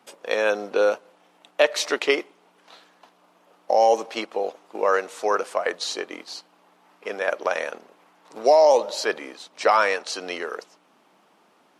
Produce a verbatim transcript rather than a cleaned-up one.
and uh, extricate all the people who are in fortified cities in that land. Walled cities, giants in the earth.